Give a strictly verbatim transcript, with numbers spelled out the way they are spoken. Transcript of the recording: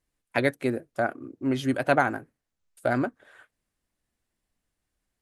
حاجات كده فمش بيبقى تبعنا، فاهمة؟